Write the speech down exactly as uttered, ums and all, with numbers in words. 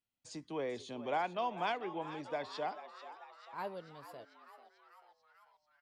situation, but I know Mary will miss that shot. I wouldn't miss it.